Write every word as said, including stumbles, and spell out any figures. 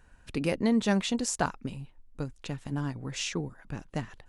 to get an injunction to stop me. Both Jeff and I were sure about that.